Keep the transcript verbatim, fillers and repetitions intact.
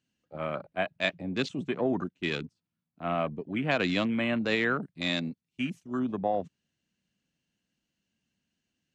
uh, at, at, and this was the older kids, uh, but we had a young man there, and he threw the ball